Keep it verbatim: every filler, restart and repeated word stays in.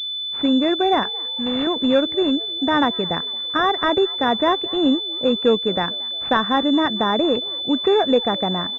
ᱥᱤᱸᱜᱟᱹᱲ ᱵᱮᱲᱟ New York ᱨᱤᱧ ᱫᱟᱬᱟ ᱠᱮᱫᱟ ᱟᱨ ᱟᱹᱰᱤ ᱠᱟᱡᱟᱠ ᱤᱧ ᱟᱹᱭᱠᱟᱹᱣ ᱠᱮᱫᱟ᱾ ᱥᱟᱦᱟᱨ ᱨᱮᱱᱟᱜ ᱫᱟᱲᱮ ᱩᱪᱟᱹᱲᱚᱜ ᱞᱮᱠᱟ ᱠᱟᱱᱟ᱾